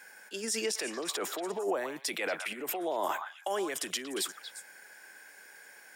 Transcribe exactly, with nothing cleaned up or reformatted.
Easiest and most affordable way to get a beautiful lawn. All you have to do is